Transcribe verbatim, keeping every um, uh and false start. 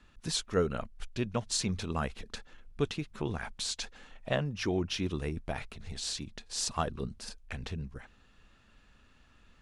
This grown-up did not seem to like it, but he collapsed, and Georgie lay back in his seat, silent and enraptured.